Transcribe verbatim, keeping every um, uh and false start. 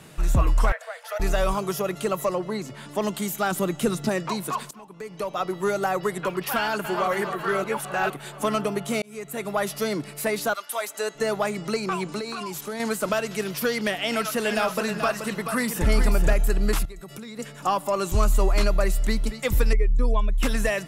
Swallow crack. Shorties out hungry, shorty killing for no reason. For no key slime, so the killers playing defense. Smoke a big dope, I be real like Ricky. Don't be trying to fool, I hit the real give style. For no don't be can't hear taking white streaming. Say shot him twice, stood there while he bleeding. He bleeding, he screaming. Somebody get him treatment. Ain't no chilling out, but his body keep increasing. He ain't coming back to the mission get completed. All fall as one, so ain't nobody speaking. If a nigga do, I'ma kill his ass.